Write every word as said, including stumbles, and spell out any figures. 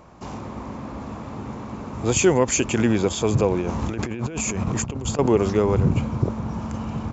зачем вообще телевизор создал я для передачи и чтобы с тобой разговаривать